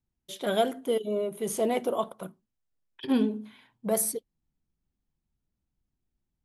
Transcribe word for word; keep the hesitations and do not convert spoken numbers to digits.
اشتغلت في السناتر اكتر. بس